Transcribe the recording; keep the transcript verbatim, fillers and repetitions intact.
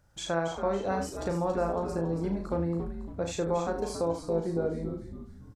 شهرهایی است که ما در آن زندگی می‌کنیم و شباهت ساختاری داریم.